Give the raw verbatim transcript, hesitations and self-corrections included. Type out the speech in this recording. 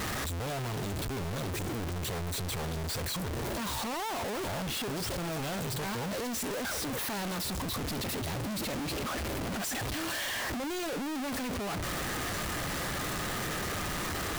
Så var man i tunnel till Odenplan-centralen i sex år. Jaha, oj. Ja, tjugo för många i Stockholm. Ja, jag är ett stort fan av Stockholms kollektivtrafik. Det måste jag mycket själv. Men nu, nu väntar vi på